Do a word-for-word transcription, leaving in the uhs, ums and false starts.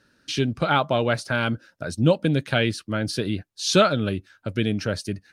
put out by West Ham. That has not been the case. Man City certainly have been interested.